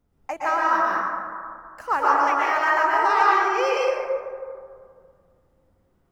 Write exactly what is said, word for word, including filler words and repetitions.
ไอ้ต้อมขอร้องแต่งงานแล้วนะ